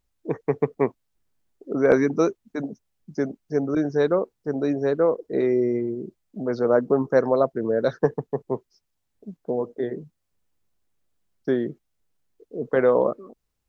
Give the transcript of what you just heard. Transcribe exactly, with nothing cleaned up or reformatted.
O sea, siendo, siendo, siendo- siendo sincero, siendo sincero, eh, me suena algo enfermo la primera, como que sí, pero